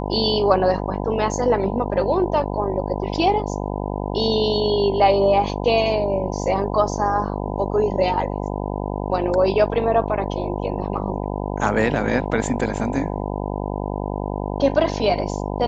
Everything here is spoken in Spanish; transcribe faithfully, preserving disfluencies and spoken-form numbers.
Y bueno, después tú me haces la misma pregunta con lo que tú quieras. Y la idea es que sean cosas un poco irreales. Bueno, voy yo primero para que entiendas más o menos. A ver, a ver, parece interesante. ¿Qué prefieres?